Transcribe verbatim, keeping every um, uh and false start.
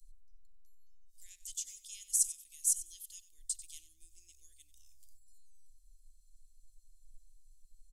Grab the trachea and esophagus and lift upward to begin removing the organ block.